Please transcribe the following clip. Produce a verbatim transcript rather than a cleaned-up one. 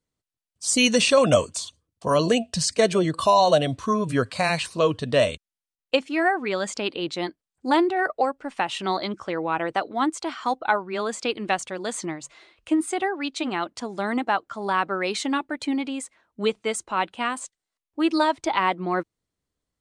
See the show notes for a link to schedule your call and improve your cash flow today. If you're a real estate agent, lender, or professional in Clearwater that wants to help our real estate investor listeners, consider reaching out to learn about collaboration opportunities with this podcast. We'd love to add more